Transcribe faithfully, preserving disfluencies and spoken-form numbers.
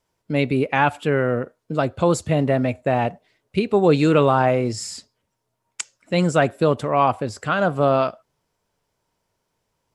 maybe after, like post-pandemic, that people will utilize things like Filter Off as kind of a